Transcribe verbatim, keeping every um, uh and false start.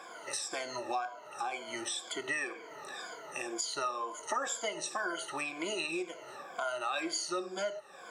than what I used to do. And so first things first, we need an isometric